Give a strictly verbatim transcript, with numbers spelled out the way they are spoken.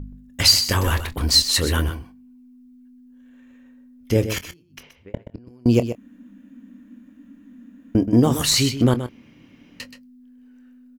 Es dauert uns zu lang. Der Krieg währt nun ja... Und noch sieht man...